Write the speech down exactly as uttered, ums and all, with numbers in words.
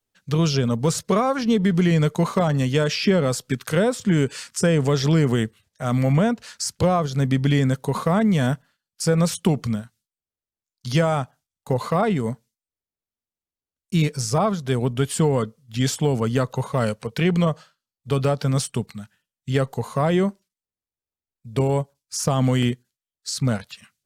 дружина. Бо справжнє біблійне кохання, я ще раз підкреслюю цей важливий момент, справжнє біблійне кохання – це наступне. Я кохаю, і завжди от до цього дієслова «я кохаю» потрібно додати наступне. Я кохаю до самої смерті.